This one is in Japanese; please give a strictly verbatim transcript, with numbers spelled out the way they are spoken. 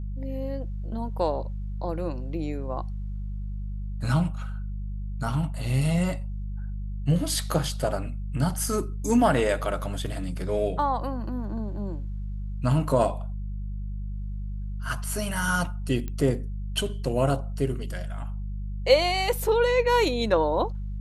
えー、なんかあるん理由は？なん、なん、えー、もしかしたら夏生まれやからかもしれへんねんけど、あ、うんうんうんうん。なんか、暑いなーって言って、ちょっと笑ってるみたいな。えー、それがいいの？